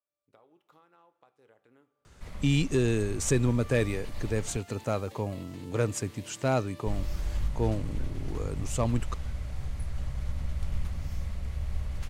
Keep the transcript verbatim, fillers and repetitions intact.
E, uh, sendo uma matéria que deve ser tratada com um grande sentido de Estado e com, com a noção muito